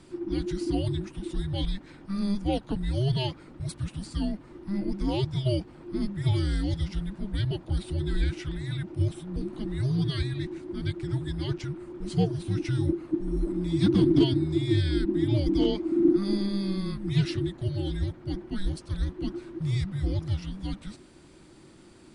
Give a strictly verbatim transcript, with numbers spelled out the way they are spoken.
Znači sa onim što su imali dva kamiona, uspješno se odradilo, bilo je određeni problema koje su oni riješili ili posudbom kamiona ili na neki drugi način. U svakom slučaju nijedan dan nije bilo da miješani komunalni otpad pa i ostali otpad nije bio odlažen, znači